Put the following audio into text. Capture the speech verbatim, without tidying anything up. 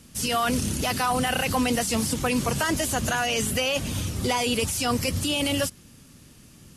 Y acá una recomendación súper importante es a través de la dirección que tienen los